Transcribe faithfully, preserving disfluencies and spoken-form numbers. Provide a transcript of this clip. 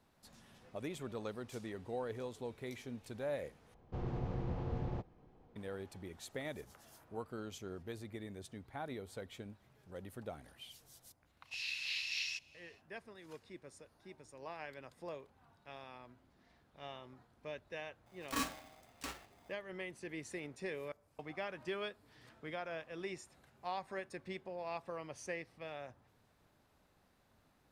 Now, these were delivered to the Agoura Hills location today. An area to be expanded. Workers are busy getting this new patio section ready for diners. It definitely will keep us keep us alive and afloat, um, um, but that you know that remains to be seen too. We got to do it. We got to at least offer it to people, offer them a safe. Uh,